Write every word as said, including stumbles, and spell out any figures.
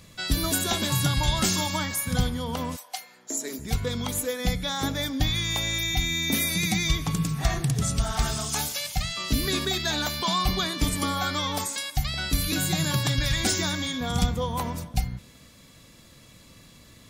No sabes, amor, cómo extraño sentirte muy cerca de mí. En tus manos, mi vida la pongo en tus manos. Quisiera tenerte a mi lado.